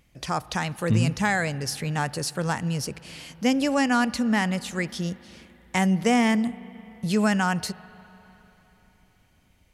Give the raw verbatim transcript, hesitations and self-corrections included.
a tough time for mm-hmm. the entire industry, not just for Latin music. Then you went on to manage Ricky, and then you went on to